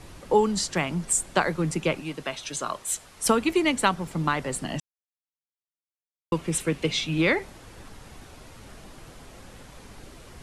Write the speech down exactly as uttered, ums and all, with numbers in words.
own strengths that are going to get you the best results. So I'll give you an example from my business. Focus for this year.